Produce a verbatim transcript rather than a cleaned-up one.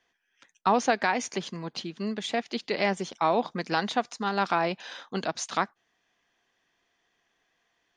Außer geistlichen Motiven beschäftigte er sich auch mit Landschaftsmalerei und abstrakten